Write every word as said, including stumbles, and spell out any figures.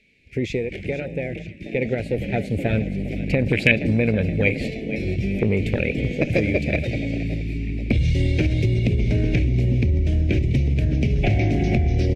Appreciate it. Get out there, get aggressive, have some fun. ten percent minimum waste for me, twenty for you, ten.